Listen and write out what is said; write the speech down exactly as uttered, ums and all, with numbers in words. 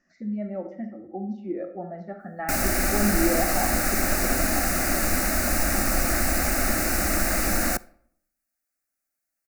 身边没有趁手的工具，我们是很难就是多么约好的。